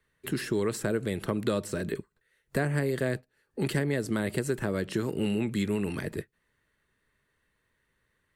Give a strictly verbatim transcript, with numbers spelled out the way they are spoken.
تو شورا سر ونتام داد زده بود. در حقیقت اون کمی از مرکز توجه عموم بیرون اومده.